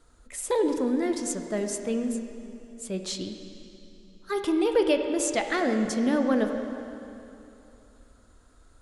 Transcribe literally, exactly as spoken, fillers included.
So little notice of those things, said she. I can never get Mister Allen to know one of